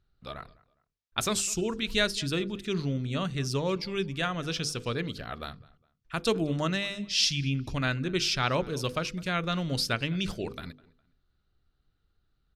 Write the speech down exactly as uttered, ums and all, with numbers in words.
دارن. اصلا سرب یکی از چیزایی بود که رومی‌ها هزار جور دیگه هم ازش استفاده می‌کردن. حتی به عنوان شیرین کننده به شراب اضافهش می‌کردن و مستقیم می‌خوردن.